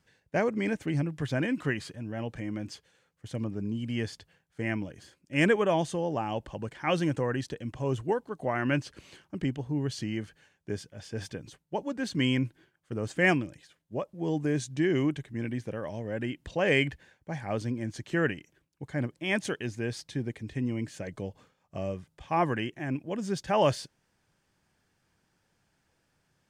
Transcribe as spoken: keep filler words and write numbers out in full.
That would mean a three hundred percent increase in rental payments for some of the neediest families. And it would also allow public housing authorities to impose work requirements on people who receive this assistance. What would this mean for those families? What will this do to communities that are already plagued by housing insecurity? What kind of answer is this to the continuing cycle of poverty? And what does this tell us